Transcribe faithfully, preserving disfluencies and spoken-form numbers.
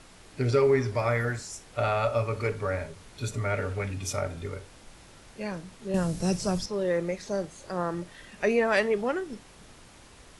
There's always buyers uh, of a good brand. Just a matter of when you decide to do it. Yeah, yeah, that's absolutely it makes sense. Um, uh, you know, and one of the